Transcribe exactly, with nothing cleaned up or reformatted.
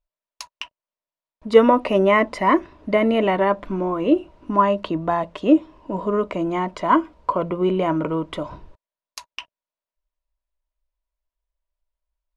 Jomo Kenyatta, Daniel Arap Moi, Mwai Kibaki, Uhuru Kenyatta kod William Ruto.